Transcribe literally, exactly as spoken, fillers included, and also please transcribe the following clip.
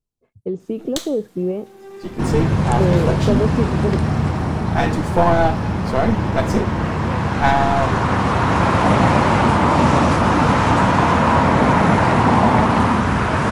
El ciclo se describe so you can see uh, eh, cuando and you fire, sorry, that's it. Um,